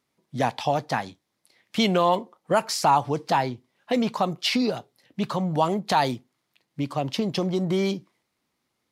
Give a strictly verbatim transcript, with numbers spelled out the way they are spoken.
อย่าท้อใจพี่น้องรักษาหัวใจให้มีความเชื่อมีความหวังใจมีความชื่นชมยินดี